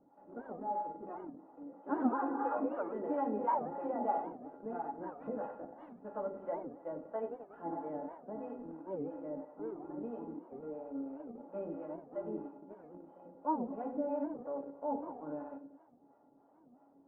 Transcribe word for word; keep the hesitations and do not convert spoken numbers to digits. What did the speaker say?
音楽をやることを心がける。